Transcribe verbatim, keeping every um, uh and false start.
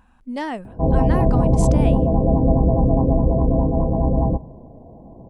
No, I'm not going to stay.